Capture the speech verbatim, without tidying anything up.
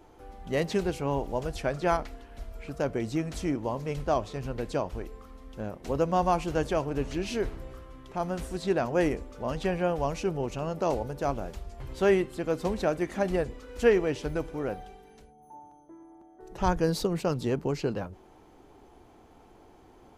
年轻的时候，我们全家是在北京去王明道先生的教会。呃，我的妈妈是在教会的执事，他们夫妻两位，王先生、王师母，常常到我们家来，所以这个从小就看见这位神的仆人。他跟宋尚杰博士两